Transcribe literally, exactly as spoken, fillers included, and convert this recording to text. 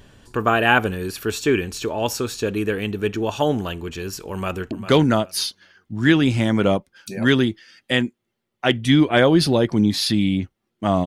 provide avenues for students to also study their individual home languages or mother. mother Go nuts, really ham it up, yep. really. And I do, I always like when you see uh,